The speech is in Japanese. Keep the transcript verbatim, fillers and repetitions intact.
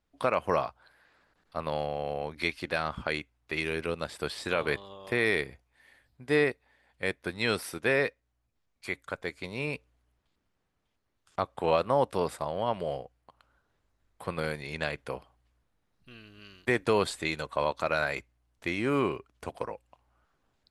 からほら、あのー劇団入っていろいろな人調べあて、で、えっと、ニュースで結果的にアクアのお父さんはもうこの世にいないと。ー、うんうん。で、どうしていいのかわからないっていうところ。